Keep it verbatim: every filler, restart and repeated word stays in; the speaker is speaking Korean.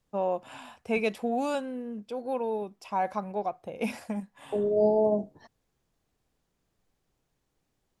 그래서 되게 좋은 쪽으로 잘 간 것 같아. 오,